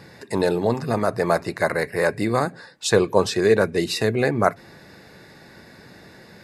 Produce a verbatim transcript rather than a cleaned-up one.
En el món de la matemàtica recreativa se'l considera deixeble marginal.